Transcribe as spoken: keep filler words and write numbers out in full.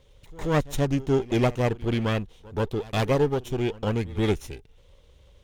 কুয়াচ্ছাদিত এলাকার পরিমাণ গত এগারো বছরে অনেক বেড়েছে।